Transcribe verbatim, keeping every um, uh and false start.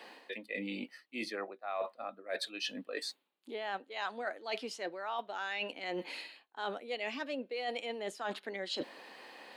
think any easier without uh, the right solution in place. Yeah, yeah. And we're, like you said, we're all buying. And, um, you know, having been in this entrepreneurship